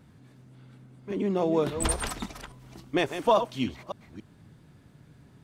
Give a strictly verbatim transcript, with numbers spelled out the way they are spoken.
Man, you know what? Man, fuck you.